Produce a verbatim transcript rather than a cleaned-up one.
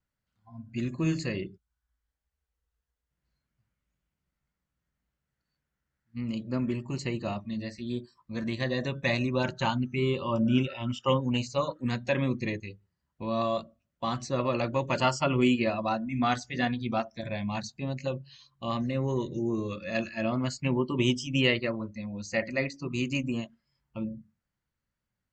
हाँ, बिल्कुल सही। हम्म, एकदम बिल्कुल सही कहा आपने। जैसे कि अगर देखा जाए तो पहली बार चांद पे और नील आर्मस्ट्रॉन्ग उन्नीस सौ उनहत्तर में उतरे थे। वह पाँच सौ अब लगभग पचास साल हो ही गया। अब आदमी मार्स पे जाने की बात कर रहा है। मार्स पे मतलब अ, हमने वो, वो एल, एलॉन मस्क ने वो तो भेज ही दिया है, क्या बोलते हैं वो, सैटेलाइट्स तो भेज ही दिए हैं। अब